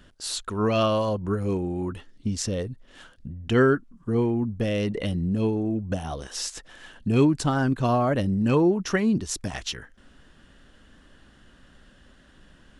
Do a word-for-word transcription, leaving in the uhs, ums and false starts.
"Scrub road," he said. "Dirt road bed and no ballast. No time card and no train dispatcher."